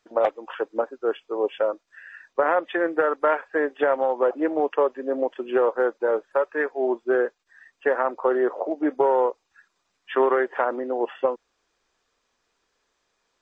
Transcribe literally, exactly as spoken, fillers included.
مردم خدمتی داشته باشن و همچنین در بحث جمع‌آوری معتادین متجاهل در سطح حوزه که همکاری خوبی با شورای تامین استان